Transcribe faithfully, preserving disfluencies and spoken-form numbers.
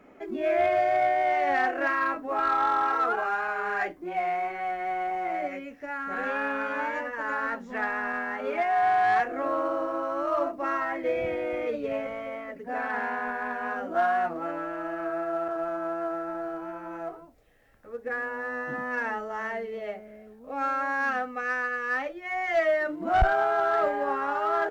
Не работать, не хожая болеет голова. В голове о моей